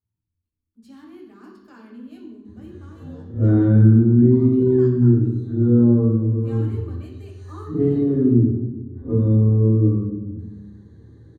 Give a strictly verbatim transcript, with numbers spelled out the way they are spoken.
જ્યારે રાજકારણીએ મુંબઈમાં ત્યારે મને તે અપ્રિય લાગ્યું.